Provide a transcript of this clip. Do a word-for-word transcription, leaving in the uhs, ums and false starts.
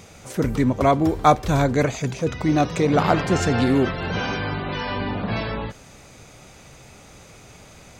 فردي مقرابو أبتها قر حد حد كوينات كي لعل تسجيو